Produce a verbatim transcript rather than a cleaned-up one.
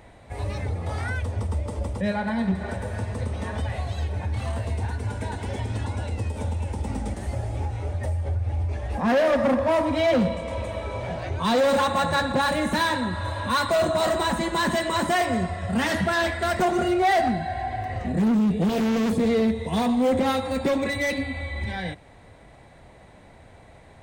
Eh, lanangan di ayo berkomisi, ayo rapatkan barisan, atur formasi masing-masing, respect Kedung Ringin, revolusi pemuda Kedung Ringin.